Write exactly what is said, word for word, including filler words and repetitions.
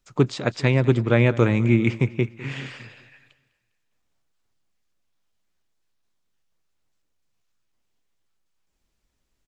तो कुछ अच्छाइयाँ कुछ बुराइयां तो रहेंगी।